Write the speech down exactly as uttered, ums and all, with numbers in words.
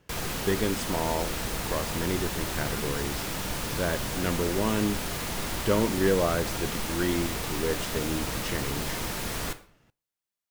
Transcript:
big and small, across many different categories, that number one, don't realize the degree to which they need to change.